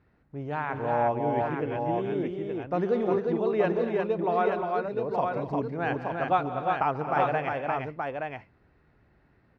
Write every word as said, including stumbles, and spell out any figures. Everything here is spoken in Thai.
ไม่ยากหรอกอยู่คิดอย่างนั้นตอนนี้ก็อยู่ก็อยู่ก็เรียนก็เรียนเรียบร้อยแล้วเดี๋ยวสอบทุนใช่ไหมแล้วก็แล้วก็ตามฉันไปก็ได้ไงตามฉันไปก็ได้ไง